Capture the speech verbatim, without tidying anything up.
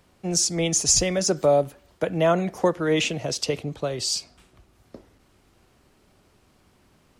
means the same as above, but noun incorporation has taken place.